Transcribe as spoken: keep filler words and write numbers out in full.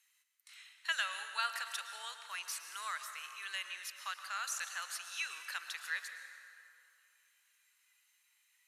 Hello, welcome to All Points North, the U L A News podcast that helps you come to grips